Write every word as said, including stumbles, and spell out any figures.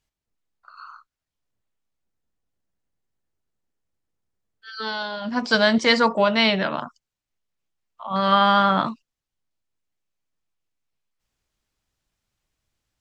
嗯，他只能接受国内的嘛。啊，